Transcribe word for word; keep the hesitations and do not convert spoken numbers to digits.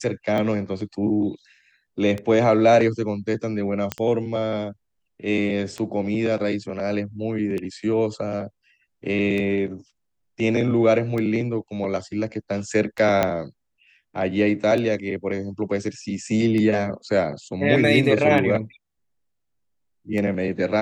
cercanos, entonces tú les puedes hablar, ellos te contestan de buena forma, eh, su comida tradicional es muy deliciosa, eh, tienen lugares muy lindos como las islas que están cerca allí a Italia, que por ejemplo puede ser Sicilia, o sea, son En el muy lindos esos lugares Mediterráneo. y en el Mediterráneo.